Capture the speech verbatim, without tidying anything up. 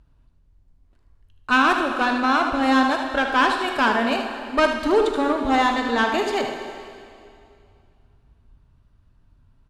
આ દુકાનમાં ભયાનક પ્રકાશને કારણે બધું જ ઘણું ભયાનક લાગે છે.